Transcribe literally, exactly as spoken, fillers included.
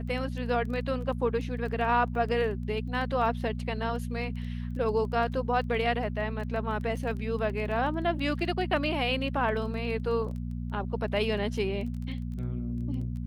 हैं उस रिज़ॉर्ट में, तो उनका फ़ोटोशूट वगैरह आप अगर देखना तो आप सर्च करना उसमें लोगों का, तो बहुत बढ़िया रहता है। मतलब वहाँ पे ऐसा व्यू वगैरह, मतलब व्यू की तो कोई कमी है ही नहीं पहाड़ों में, ये तो आपको पता ही होना चाहिए। हम्म,